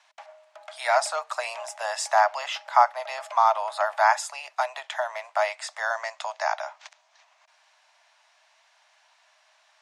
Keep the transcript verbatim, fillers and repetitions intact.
He also claims the established cognitive models are vastly undetermined by experimental data.